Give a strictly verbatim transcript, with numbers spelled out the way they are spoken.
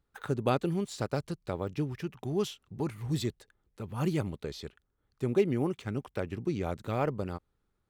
خدماتن ہُند سطح تہٕ توجہ وچھِتھ گوس بہٕ رُوزِتھ تہٕ واریاہ متٲثر ۔ تم گٔیۍ میون کھینُک تجربہٕ یادگار بناوان ۔